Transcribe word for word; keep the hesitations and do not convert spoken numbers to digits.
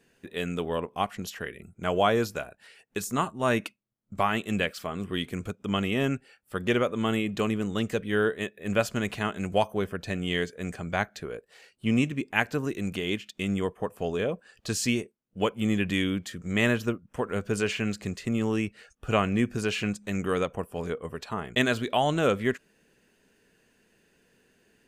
in the world of options trading. Now, why is that? It's not like buying index funds where you can put the money in, forget about the money, don't even link up your investment account and walk away for ten years and come back to it. You need to be actively engaged in your portfolio to see what you need to do to manage the positions, continually put on new positions and grow that portfolio over time. And as we all know, if you're